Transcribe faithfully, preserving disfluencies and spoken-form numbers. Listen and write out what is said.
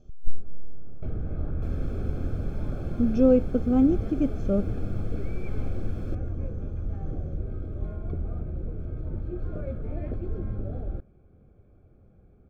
джой позвони в девятьсот